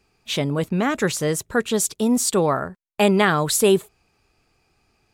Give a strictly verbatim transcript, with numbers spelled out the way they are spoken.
with mattresses purchased in-store. And now save